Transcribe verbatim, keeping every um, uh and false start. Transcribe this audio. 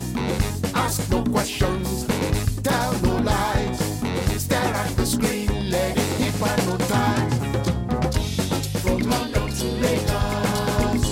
Ask no questions, tell no lies. Stare at the screen, let it hypnotize. From London to Lagos.